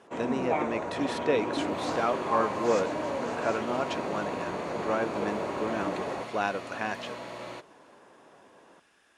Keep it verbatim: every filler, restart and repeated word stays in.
Then he had to make two stakes from stout hard wood, cut a notch at one end, and drive them into the ground with the flat of the hatchet.